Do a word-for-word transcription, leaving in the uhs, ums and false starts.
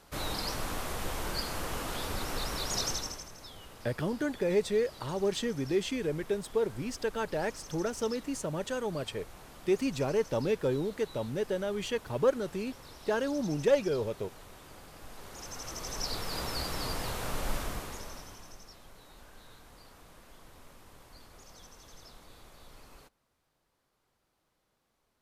Accountant કહે છે, આ વર્ષે વિદેશી રેમિટન્સ પર વીસ ટકા ટેક્સ થોડા સમયથી સમાચારોમાં છે. તેથી જ્યારે તમે કહ્યું કે તમને તેના વિશે ખબર નથી, ત્યારે હું મૂંઝાઈ ગયો હતો.